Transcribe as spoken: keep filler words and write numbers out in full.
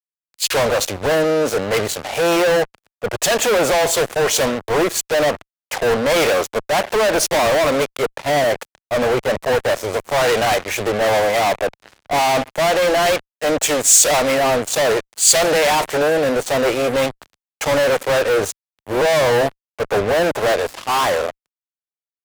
strong gusty winds and maybe some hail. The potential is also for some brief spin-up tornadoes, but that threat is small. I want to make you panic on the weekend forecast. It's a Friday night. You should be mellowing out. But um, Friday night into, I mean, I'm sorry, Sunday afternoon into Sunday evening, tornado threat is low, but the wind threat is higher.